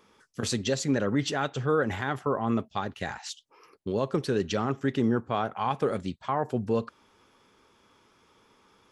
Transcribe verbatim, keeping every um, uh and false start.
for suggesting that I reach out to her and have her on the podcast. Welcome to the John freaking Muir Pod, author of the powerful book,